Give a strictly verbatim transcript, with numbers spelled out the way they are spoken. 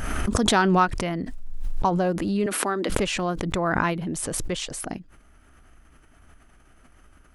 Uncle John walked in, although the uniformed official at the door eyed him suspiciously.